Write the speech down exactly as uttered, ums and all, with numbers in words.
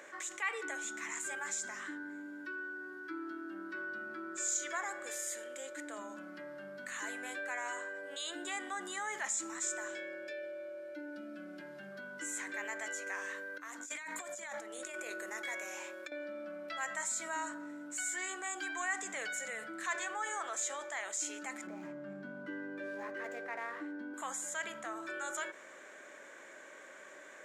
ピカリと光らせました。しばらく進んでいくと、海面から人間の匂いがしました。魚たちがあちらこちらと逃げていく中で、私は水面にぼやけて映る影模様の正体を知りたくて、岩陰からこっそりと覗く。